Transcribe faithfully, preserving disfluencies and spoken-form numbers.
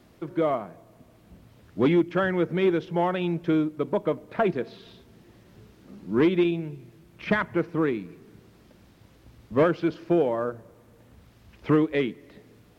of God. Will you turn with me this morning to the book of Titus, reading chapter three, verses four through eight.